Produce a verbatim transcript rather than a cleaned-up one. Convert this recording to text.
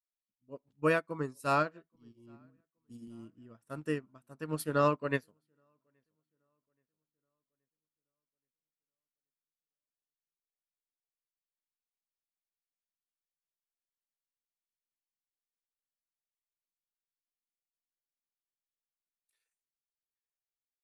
vo- voy a comenzar y, y- y bastante, bastante emocionado con eso.